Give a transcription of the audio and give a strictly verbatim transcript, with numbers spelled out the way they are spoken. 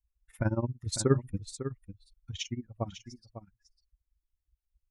found the surface, surface, a sheet of ice.